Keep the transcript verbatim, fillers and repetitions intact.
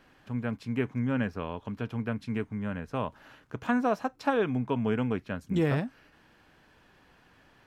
총장 징계 국면에서 검찰총장 징계 국면에서 그 판사 사찰 문건 뭐 이런 거 있지 않습니까? 예.